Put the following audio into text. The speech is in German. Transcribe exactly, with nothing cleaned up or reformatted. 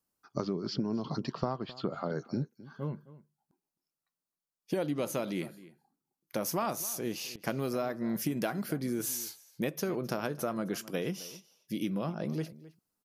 Also ist nur noch antiquarisch zu erhalten. Oh. Ja, lieber Sally, das war's. Ich kann nur sagen, vielen Dank für dieses nette, unterhaltsame Gespräch. Wie immer eigentlich.